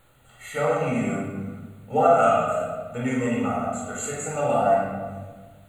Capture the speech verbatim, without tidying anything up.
showing you one of the new mini mods. There's six in the line.